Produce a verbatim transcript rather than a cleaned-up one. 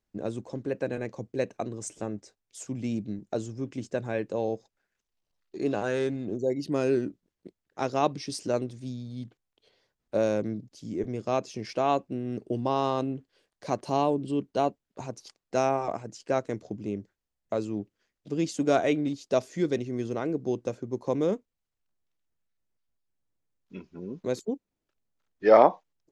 Also komplett dann in ein komplett anderes Land zu leben. Also wirklich dann halt auch in ein, sage ich mal, arabisches Land wie ähm, die Emiratischen Staaten, Oman, Katar und so, da hatte ich, da hatte ich gar kein Problem. Also wäre ich sogar eigentlich dafür, wenn ich irgendwie so ein Angebot dafür bekomme, Mhm. weißt du? Ja.